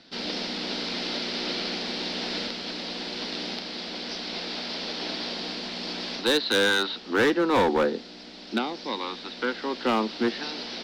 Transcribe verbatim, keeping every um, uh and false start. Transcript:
This is Radio Norway. Now follows a special transmission